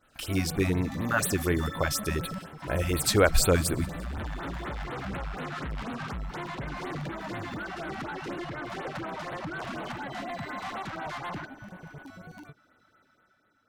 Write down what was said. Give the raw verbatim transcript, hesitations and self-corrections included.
He's been massively requested. Uh, his two episodes that we...